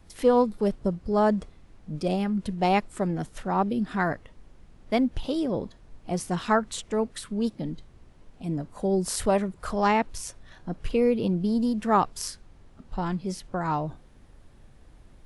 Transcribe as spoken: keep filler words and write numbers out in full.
filled with the blood dammed back from the throbbing heart, then paled as the heart strokes weakened, and the cold sweat of collapse appeared in beady drops upon his brow.